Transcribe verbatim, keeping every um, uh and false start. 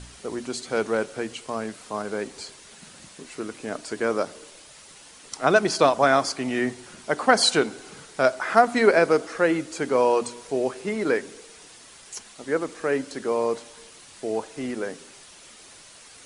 that we just heard read, page five fifty-eight, which we're looking at together. And let me start by asking you a question. Uh, have you ever prayed to God for healing? Have you ever prayed to God for healing?